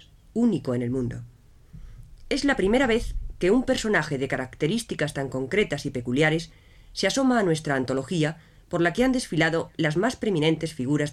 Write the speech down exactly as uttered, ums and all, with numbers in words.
único en el mundo. Es la primera vez que un personaje de características tan concretas y peculiares se asoma a nuestra antología, por la que han desfilado las más preeminentes figuras